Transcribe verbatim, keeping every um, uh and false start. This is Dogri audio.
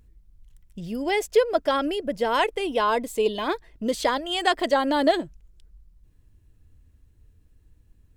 यूऐस्स च मकामी बजार ते यार्ड सेलां नशानियें दा खजाना न।